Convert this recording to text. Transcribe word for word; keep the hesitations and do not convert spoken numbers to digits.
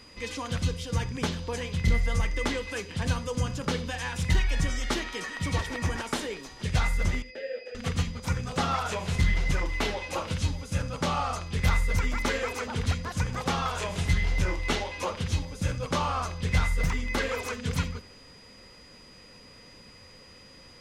It's trying to flip shit like me, but ain't nothing like the real thing. And I'm the one to bring the ass kick until you're chicken. So watch me when I sing. You got to be when you read between the lines. Don't speak no thought, but the truth is in the rhyme. You got to be real when you read between the lines. Don't speak no thought, but the truth is in the rhyme. You got to be real when you read between the lines.